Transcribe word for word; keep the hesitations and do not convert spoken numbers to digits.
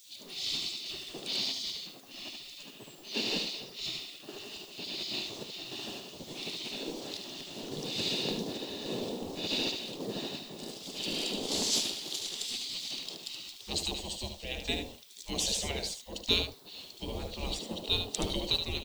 Asta a fost o prieten, o sesiune scurtă, o aventură scurtă. Am căutat în